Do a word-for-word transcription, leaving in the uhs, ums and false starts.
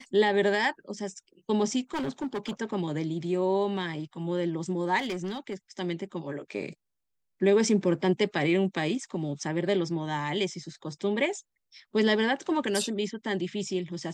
La verdad, o sea, es como sí conozco un poquito como del idioma y como de los modales, ¿no? Que es justamente como lo que luego es importante para ir a un país, como saber de los modales y sus costumbres. Pues la verdad como que no se me hizo tan difícil, o sea,